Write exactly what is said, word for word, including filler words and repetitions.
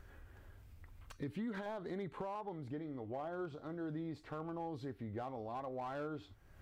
If you have any problems getting the wires under these terminals, if you got a lot of wires,